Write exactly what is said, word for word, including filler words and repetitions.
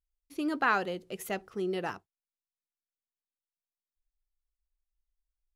anything about it except clean it up.